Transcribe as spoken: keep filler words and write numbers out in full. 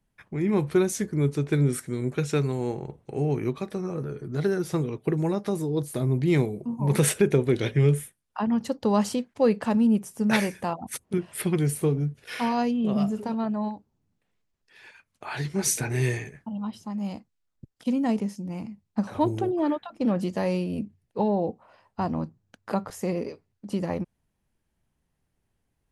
もう今プラスチックになっちゃってるんですけど、昔あの、おお、よかったな、誰々さんからこれもらったぞ、つってあの瓶を持たそう、された覚えがあります。あのちょっと和紙っぽい紙に包まれた、そうです、そうです。かわいいあ、水玉の、ありましたね。ありましたね。きりないですね。なんか本当いやもにあの時の時代を、あの、学生時代